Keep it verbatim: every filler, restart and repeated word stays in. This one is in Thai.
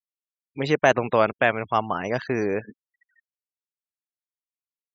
ไม่ใช่แปลตรงตัวนะแปลเป็นความหมายก็คือ